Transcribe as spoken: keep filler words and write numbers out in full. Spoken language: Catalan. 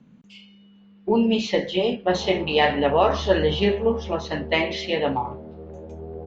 Un missatger va ser enviat llavors a llegir-los la sentència de mort.